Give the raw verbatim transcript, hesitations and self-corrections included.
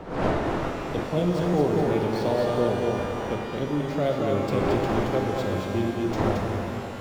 The plane's core is made of solid gold, but every traveler attempting to recover such did be trapped.